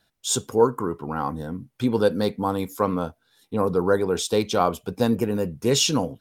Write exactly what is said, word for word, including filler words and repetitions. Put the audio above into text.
support group around him, people that make money from the, you know, the regular state jobs, but then get an additional